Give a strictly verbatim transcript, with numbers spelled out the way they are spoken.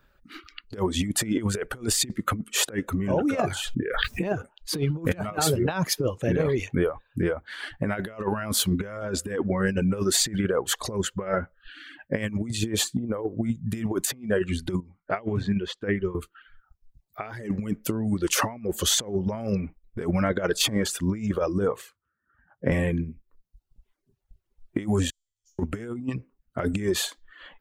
That was U T. It was at Pellissippi State Community oh, yeah. College. Yeah. Yeah. So you moved down, down to Knoxville, that yeah, area. Yeah. Yeah. And I got around some guys that were in another city that was close by. And we just, you know, we did what teenagers do. I was in the state of, I had went through the trauma for so long that when I got a chance to leave, I left. And it was rebellion, I guess.